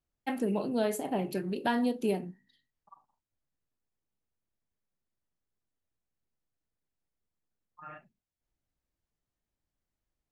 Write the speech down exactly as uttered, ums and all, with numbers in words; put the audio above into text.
Em thử mỗi người sẽ phải chuẩn bị bao nhiêu tiền?